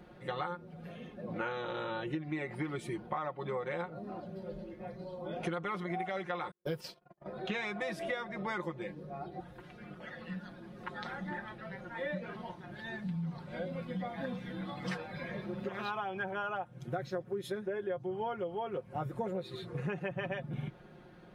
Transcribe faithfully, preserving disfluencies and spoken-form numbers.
καλά, να γίνει μια εκδήλωση πάρα πολύ ωραία και να περάσουμε γενικά όλοι καλά. Έτσι. Και εμείς και αυτοί που έρχονται. Μια χαρά, μια χαρά. Εντάξει, από πού είσαι? Τέλεια, από Βόλο, Βόλο. Α, δικός μας είσαι.